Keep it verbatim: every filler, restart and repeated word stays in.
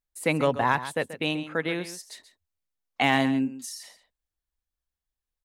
single batch that's being produced. And